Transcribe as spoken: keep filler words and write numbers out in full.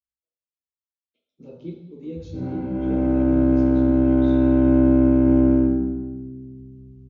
L'equip podia accedir directament a aquestes mapes.